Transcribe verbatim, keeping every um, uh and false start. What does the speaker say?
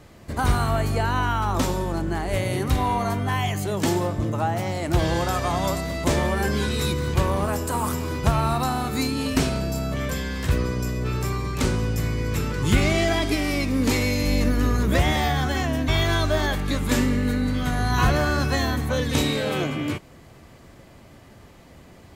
Aber ja, oder nein, oder nein, so wurden rein, oder raus, oder nie, oder doch, aber wie? Jeder gegen jeden, wer will, er wird gewinnen, alle werden verlieren.